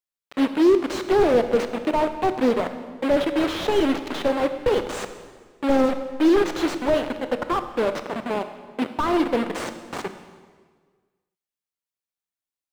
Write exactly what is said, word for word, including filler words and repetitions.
We read the story of this wicked old pub reader, and I should be ashamed to show my face. No, we must just wait until the cop girls come home and find them the